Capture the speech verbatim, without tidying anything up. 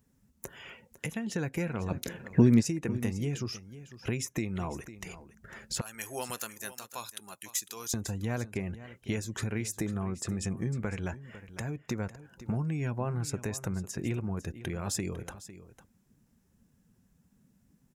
Edellisellä kerralla luimme siitä, miten Jeesus ristiin naulittiin. Saimme huomata, miten tapahtumat yksi toisensa jälkeen Jeesuksen ristiinnaulitsemisen ympärillä täyttivät monia vanhassa testamentissa ilmoitettuja asioita.